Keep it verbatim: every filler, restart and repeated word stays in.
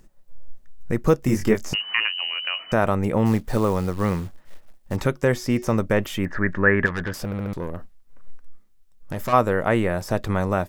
They put these gifts sat on the only pillow in the room, and took their seats on the bed sheets we'd laid over the cement floor. My father, Aya, sat to my left,